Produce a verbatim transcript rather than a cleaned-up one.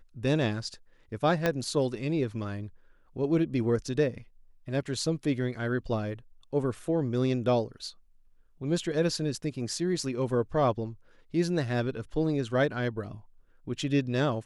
then asked, "If I hadn't sold any of mine, what would it be worth today?" And after some figuring, I replied, "Over four million dollars. When Mister Edison is thinking seriously over a problem, he is in the habit of pulling his right eyebrow, which he did now